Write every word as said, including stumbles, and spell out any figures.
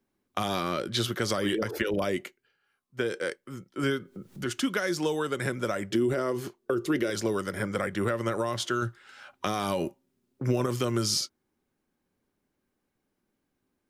uh, just because I, I feel like the, uh, the there's two guys lower than him that I do have, or three guys lower than him that I do have in that roster. Uh, one of them is